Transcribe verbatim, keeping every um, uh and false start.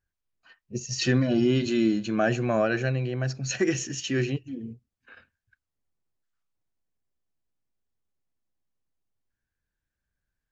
Esses filmes aí de, de mais de uma hora já ninguém mais consegue assistir hoje em dia.